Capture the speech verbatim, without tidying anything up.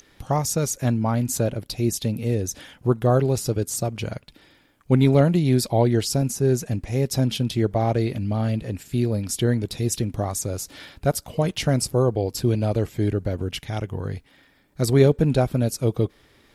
process and mindset of tasting is, regardless of its subject. When you learn to use all your senses and pay attention to your body and mind and feelings during the tasting process, that's quite transferable to another food or beverage category. As we open Definite's Oko